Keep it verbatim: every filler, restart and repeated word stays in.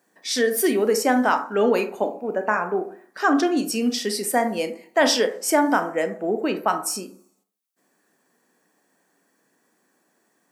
使自由的香港沦为恐怖的大陆。抗争已经持续三年，但是香港人不会放弃。